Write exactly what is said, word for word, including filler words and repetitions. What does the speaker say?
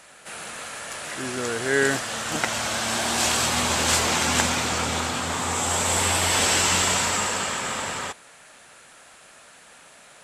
Trees over here.